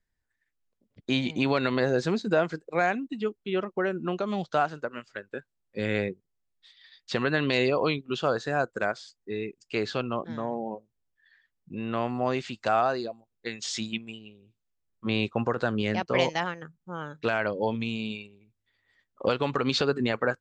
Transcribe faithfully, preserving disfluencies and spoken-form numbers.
Y, y bueno, me, yo me sentaba enfrente. Realmente yo, que yo recuerdo, nunca me gustaba sentarme enfrente. Eh, siempre en el medio o incluso a veces atrás, eh, que eso no, Mm, no, no modificaba, digamos, en sí mi, mi que comportamiento, aprendas o no. Ah, claro, o mi, o el compromiso que tenía para